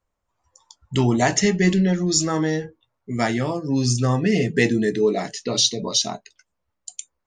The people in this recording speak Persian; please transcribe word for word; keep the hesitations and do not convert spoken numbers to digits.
دولت بدون روزنامه و یا روزنامه بدون دولت داشته باشد.